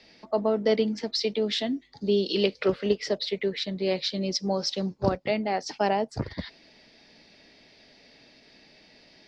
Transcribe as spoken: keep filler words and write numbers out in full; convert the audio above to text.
About the ring substitution, the electrophilic substitution reaction is most important as far as